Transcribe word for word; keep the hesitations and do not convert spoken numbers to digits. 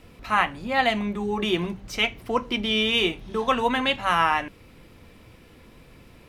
ผ่านเหี้ยอะไรมึงดูดิมึงเช็คฟุตดีๆดูก็รู้ว่าแม่งไม่ผ่าน